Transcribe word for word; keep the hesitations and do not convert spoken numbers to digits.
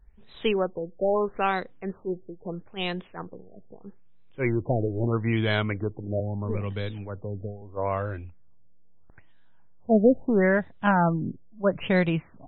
see what their goals are, and see if we can plan something with them. So you kind of interview them and get to know them a little bit and what their goals are. And well, this year, um, what charities